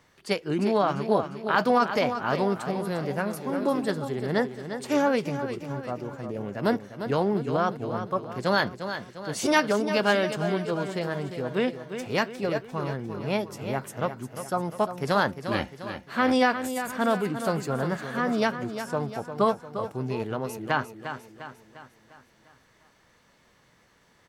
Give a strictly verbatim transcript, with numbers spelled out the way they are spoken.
의무화하고 아동학대, 아동청소년 대상 성범죄 저지르면 최하위 등급으로 평가하도록 할 내용을 담은 영유아보건법 개정안, 또 신약 연구개발을 전문적으로 수행하는 기업을 제약기업에 포함하는 내용의 제약산업 육성법 개정안, 네. 한의학 산업을 육성 지원하는 한의학 육성법도 본회의를 넘었습니다.